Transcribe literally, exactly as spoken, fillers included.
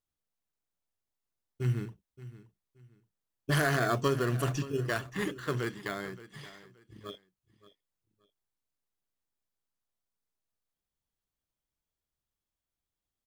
Mhm, mhm, mhm. Eh, apposta per non farti giocare, praticamente. Ma-